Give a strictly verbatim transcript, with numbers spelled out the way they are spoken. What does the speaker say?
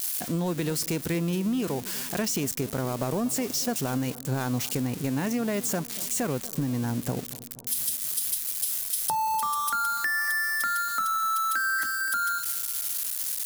Нобелевской премии миру расійскай праваабаронцы Святланай Ганушкінай. Яна з'яўляецца сярод намінантаў.